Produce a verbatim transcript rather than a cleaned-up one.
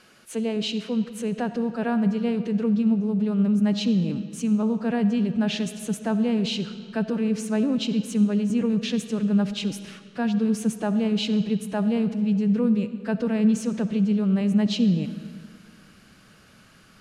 Целяющие функции тату кара наделяют и другим углубленным значением. Символ кара делит на шесть составляющих, которые в свою очередь символизируют шесть органов чувств. Каждую составляющую представляют в виде дроби, которая несет определенное значение.